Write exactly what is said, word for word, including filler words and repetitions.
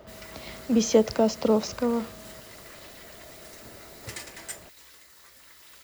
беседка островского